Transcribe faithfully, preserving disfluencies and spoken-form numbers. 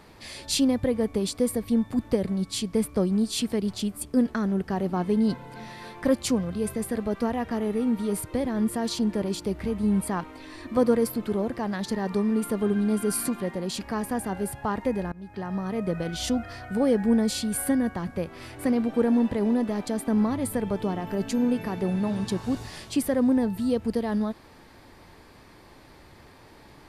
și ne pregătește să fim puternici, destoinici și fericiți în anul care va veni. Crăciunul este sărbătoarea care reînvie speranța și întărește credința. Vă doresc tuturor ca nașterea Domnului să vă lumineze sufletele și casa, să aveți parte de la mic la mare, de belșug, voie bună și sănătate. Să ne bucurăm împreună de această mare sărbătoare a Crăciunului ca de un nou început și să rămână vie puterea noastră